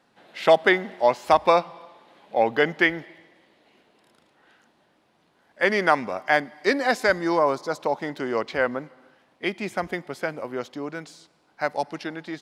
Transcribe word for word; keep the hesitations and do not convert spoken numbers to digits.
shopping or supper or Genting, any number. And in S M U, I was just talking to your chairman, eighty something percent of your students have opportunities